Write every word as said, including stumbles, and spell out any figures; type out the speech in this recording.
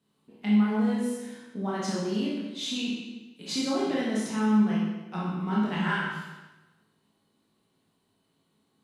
And Marliz wanted to leave. She she's only been in this town like a month and a half.